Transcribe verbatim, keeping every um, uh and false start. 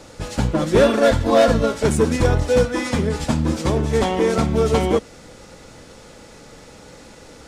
También recuerdo que ese día te dije, lo que quiera puedes